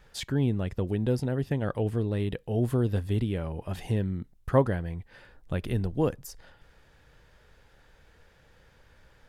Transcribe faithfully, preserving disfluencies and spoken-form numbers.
screen, like the windows and everything are overlaid over the video of him programming, like in the woods.